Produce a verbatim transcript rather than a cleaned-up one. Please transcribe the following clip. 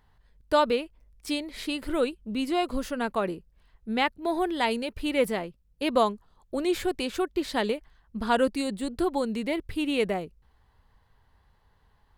তবে, চীন শীঘ্রই বিজয় ঘোষণা করে, ম্যাকমোহন লাইনে ফিরে যায় এবং ঊনিশশো তেষট্টি সালে ভারতীয় যুদ্ধবন্দীদের ফিরিয়ে দেয়।